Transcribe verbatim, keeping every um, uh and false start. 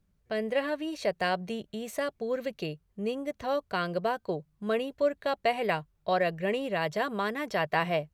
पंद्रहवीं शताब्दी ईसा पूर्व के निंगथौ कांगबा को मणिपुर का पहला और अग्रणी राजा माना जाता है।